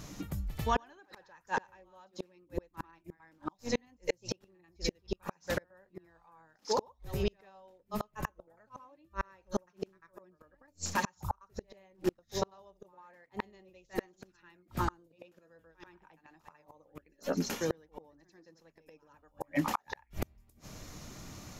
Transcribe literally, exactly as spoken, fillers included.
One of the projects that I love doing with my environmental students is taking them to the Pequas River near our school. We go look at the water quality by collecting macroinvertebrates, test oxygen, the flow of the water, and then they spend some time on the bank of the river trying to identify all the organisms. It's really cool, and it turns into like a big lab reporting project.